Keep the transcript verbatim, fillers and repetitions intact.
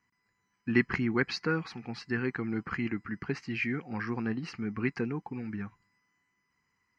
Les prix Webster sont considérés comme le prix le plus prestigieux en journalisme britanno-colombien.